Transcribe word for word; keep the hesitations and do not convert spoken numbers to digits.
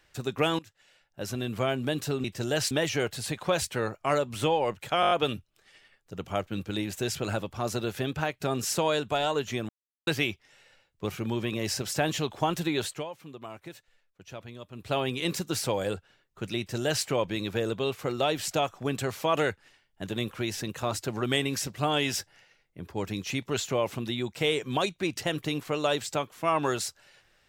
to the ground as an environmental need to less measure to sequester or absorb carbon. The department believes this will have a positive impact on soil biology and quality, but removing a substantial quantity of straw from the market for chopping up and ploughing into the soil could lead to less straw being available for livestock winter fodder and an increase in cost of remaining supplies. Importing cheaper straw from the U K might be tempting for livestock farmers.